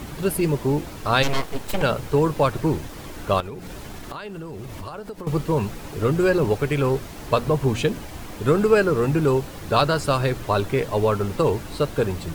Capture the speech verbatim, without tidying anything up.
చిత్రసీమకు ఆయన ఇచ్చిన తోడ్పాటుకు గాను ఆయనను భారత ప్రభుత్వం రెండు వేల ఒకటిలో పద్మభూషణ్, రెండు వేల రెండులో దాదాసాహెబ్ ఫాల్కే అవార్డులతో సత్కరించింది.